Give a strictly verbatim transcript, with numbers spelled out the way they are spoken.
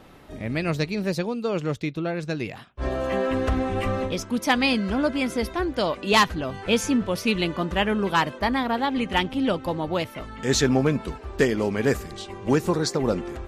En menos de quince segundos, los titulares del día. Escúchame, no lo pienses tanto y hazlo. Es imposible encontrar un lugar tan agradable y tranquilo como Buezo. Es el momento, te lo mereces. Buezo Restaurante.